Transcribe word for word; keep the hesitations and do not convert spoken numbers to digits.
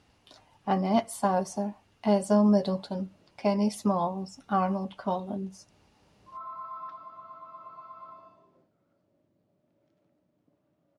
Annette Sauser, Ezell Middleton, Kenny Smalls, Arnold Collins.